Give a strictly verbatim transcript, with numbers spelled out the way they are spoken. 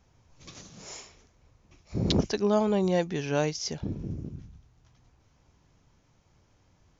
ты главное не обижайся